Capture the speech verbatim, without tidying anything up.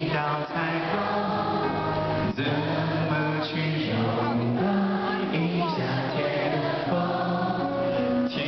到彩虹，怎么去拥抱一下天空？天